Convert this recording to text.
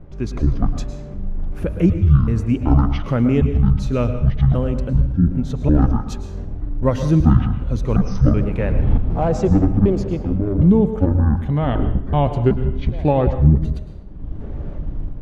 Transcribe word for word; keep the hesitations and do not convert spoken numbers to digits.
this conflict. For eight years, the Crimean Peninsula denied and supplied. Russia's invasion has got it going again. I see Rimsky. The North Korean Canal, part of it supplies water.